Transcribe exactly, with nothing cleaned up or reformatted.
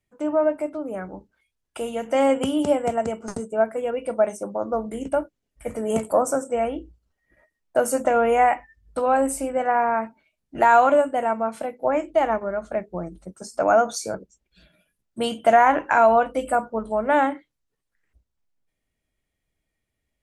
última vez que estudiamos, que yo te dije de la diapositiva que yo vi que parecía un mondonguito, que te dije cosas de ahí. Entonces te voy a, tú vas a decir de la, la orden de la más frecuente a la menos frecuente. Entonces te voy a dar opciones. Mitral, aórtica, pulmonar,